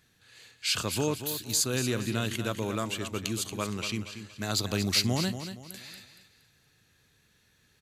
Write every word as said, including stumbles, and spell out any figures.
שכבות, ישראל היא המדינה היחידה בעולם שיש בה גיוס חובה לנשים מאז ארבעים ושמונה.